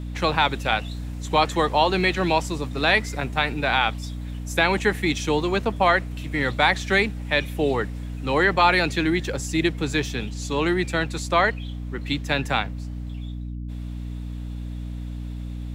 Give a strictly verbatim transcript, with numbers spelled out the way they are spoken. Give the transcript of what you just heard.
Natural habitat. Squats work all the major muscles of the legs and tighten the abs. Stand with your feet shoulder width apart, keeping your back straight, head forward. Lower your body until you reach a seated position. Slowly return to start. Repeat ten times.